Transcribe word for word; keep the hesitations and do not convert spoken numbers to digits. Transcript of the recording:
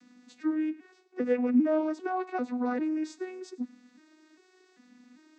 street. They would know as well as writing these things.